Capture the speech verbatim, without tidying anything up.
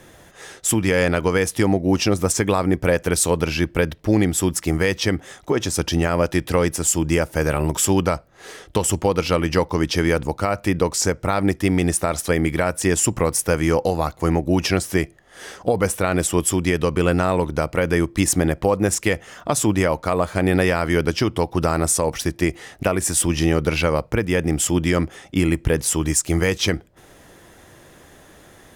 Sudija je nagovestio mogućnost da se glavni pretres održi pred punim sudskim većem koje će sačinjavati trojica sudija Federalnog suda. To su podržali Đokovićevi advokati, dok se pravni tim Ministarstva imigracije suprotstavio ovakvoj mogućnosti. Obe strane su od sudije dobile nalog da predaju pismene podneske, a sudija O'Callaghan je najavio da će u toku dana saopštiti da li se suđenje održava pred jednim sudijom ili pred sudijskim većem.